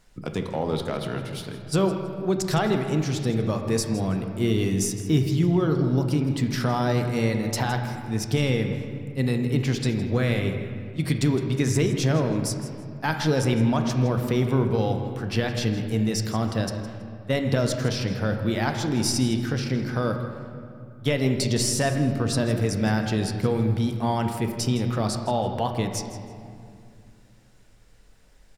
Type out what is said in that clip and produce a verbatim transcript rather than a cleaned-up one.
I think all those guys are interesting. So what's kind of interesting about this one is if you were looking to try and attack this game in an interesting way, you could do it because Zay Jones actually has a much more favorable projection in this contest than does Christian Kirk. We actually see Christian Kirk getting to just seven percent of his matches going beyond fifteen across all buckets.